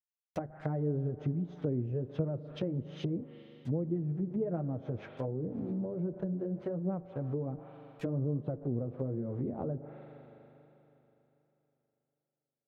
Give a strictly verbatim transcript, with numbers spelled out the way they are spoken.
taka jest rzeczywistość, że coraz częściej młodzież wybiera nasze szkoły, mimo że tendencja zawsze była ciążąca ku Wrocławiowi, ale